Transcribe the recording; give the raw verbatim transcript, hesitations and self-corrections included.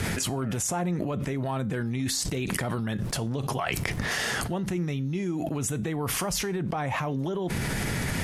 were deciding what they wanted their new state government to look like. One thing they knew was that they were frustrated by how little